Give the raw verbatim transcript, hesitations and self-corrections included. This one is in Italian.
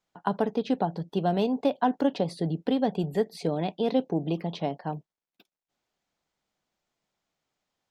ha partecipato attivamente al processo di privatizzazione in Repubblica Ceca.